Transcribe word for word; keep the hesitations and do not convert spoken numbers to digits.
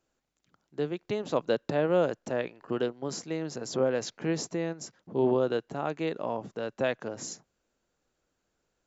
The victims of the terror attack included Muslims as well as Christians who were the target of the attackers